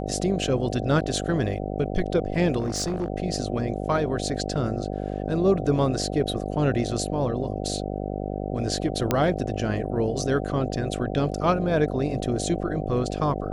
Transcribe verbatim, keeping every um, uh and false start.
The steam shovel did not discriminate, but picked up handily single pieces weighing five or six tons and loaded them on the skips with quantities of smaller lumps. When the skips arrived at the giant rolls, their contents were dumped automatically into a superimposed hopper.